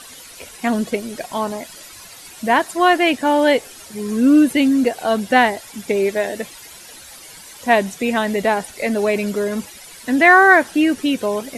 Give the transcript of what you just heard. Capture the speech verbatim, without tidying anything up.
counting on it. That's why they call it losing a bet, David. Ted's behind the desk in the waiting room, and there are a few people